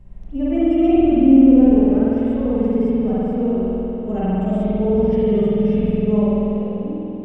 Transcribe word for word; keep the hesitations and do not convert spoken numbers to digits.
Il rendimento di un giocatore, ma ci sono queste situazioni, ora non so se conosce nello specifico